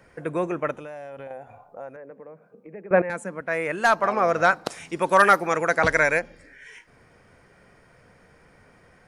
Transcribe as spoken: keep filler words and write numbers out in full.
கோகுல் படத்தில் ஒரு என்ன படம் இதுக்கு தானே ஆசைப்பட்டாய், எல்லா படமும் அவர் தான். இப்போ கொரோனா குமார் கூட கலக்கிறாரு.